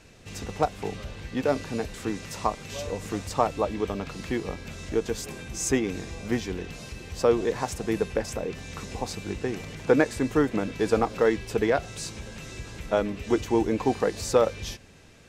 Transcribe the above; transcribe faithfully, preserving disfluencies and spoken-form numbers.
to the platform. You don't connect through touch or through type like you would on a computer. You're just seeing it visually. So it has to be the best that it could possibly be. The next improvement is an upgrade to the apps, um, which will incorporate search